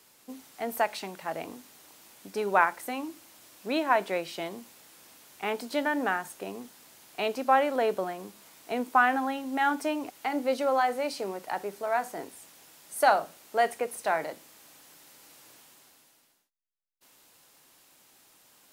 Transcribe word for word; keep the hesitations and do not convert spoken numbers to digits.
and section cutting, dewaxing, rehydration, antigen unmasking, antibody labeling, and finally mounting and visualization with epifluorescence. So, let's get started.